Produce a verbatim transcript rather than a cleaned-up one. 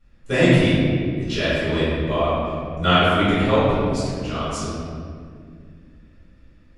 Thank you, ejaculated Bob. Not if we can help it, Mister Johnson.